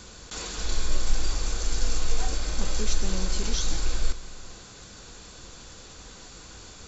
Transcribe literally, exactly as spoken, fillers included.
А ты что, не материшься?